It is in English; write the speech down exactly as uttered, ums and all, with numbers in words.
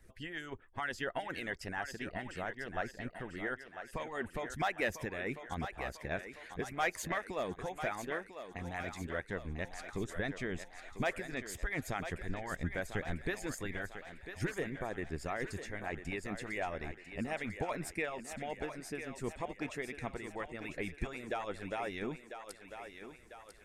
you harness your own inner tenacity and drive your life and career forward. Folks, my guest today on the podcast is Mike Smerklo, co-founder and managing director of Next Coast Ventures. Mike is an experienced entrepreneur, investor, and business leader driven by the desire to turn ideas into reality. And having bought and scaled small businesses into a publicly traded company worth nearly a billion dollars in value,